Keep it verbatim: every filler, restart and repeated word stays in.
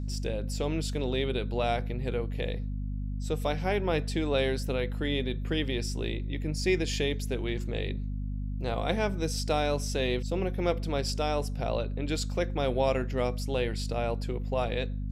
instead. So I'm just going to leave it at black and hit OK. So if I hide my two layers that I created previously, you can see the shapes that we've made. Now I have this style saved, so I'm going to come up to my styles palette and just click my water drops layer style to apply it.